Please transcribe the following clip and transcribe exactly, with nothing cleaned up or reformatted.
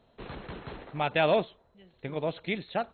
Maté a dos. Tengo dos kills, chat.